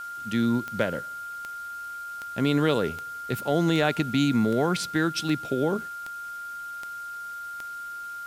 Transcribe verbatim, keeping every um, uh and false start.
do better. I mean, really, if only I could be more spiritually poor.